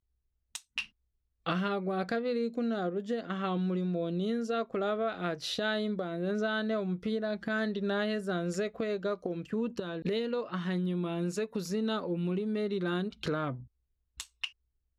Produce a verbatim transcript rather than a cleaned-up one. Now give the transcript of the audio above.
Aha Rwakabiri kunaarugye aha murimo ninza kuraba aha kishaayi mbanze nzaane omupiira kandi naaheza nze kwega kompyuta reero ahanyima nze kuzina omuri Maryland Club.